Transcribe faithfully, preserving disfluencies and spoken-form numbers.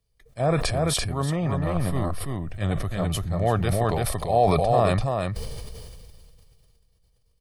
additives, additives remain, remain in, our, in food, our food, and it becomes, and it becomes more, difficult more difficult all the time, all the time